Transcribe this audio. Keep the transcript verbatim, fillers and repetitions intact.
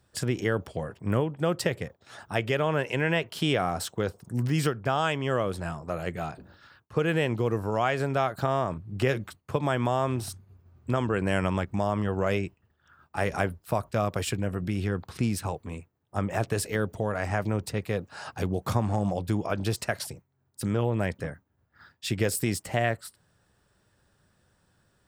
to the airport. No, no ticket. I get on an internet kiosk with, these are dime euros now that I got. Put it in, go to Verizon dot com, get, put my mom's number in there. And I'm like, Mom, you're right. I, I fucked up. I should never be here. Please help me. I'm at this airport. I have no ticket. I will come home. I'll do, I'm just texting. It's the middle of the night there. She gets these texts.